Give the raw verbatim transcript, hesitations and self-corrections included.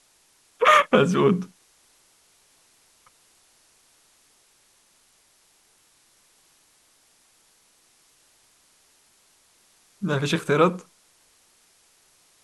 مظبوط. ما فيش اختيارات.